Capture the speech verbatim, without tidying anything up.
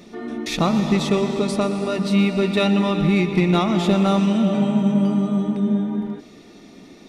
शांति शोक सर्व जीव जन्म भीति नाशनम